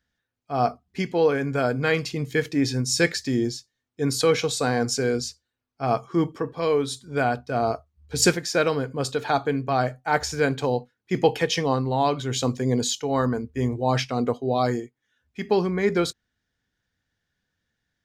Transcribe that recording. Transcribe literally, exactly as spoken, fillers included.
uh, people in the nineteen fifties and sixties in social sciences uh, who proposed that uh, Pacific settlement must have happened by accidental people catching on logs or something in a storm and being washed onto Hawaii. People who made those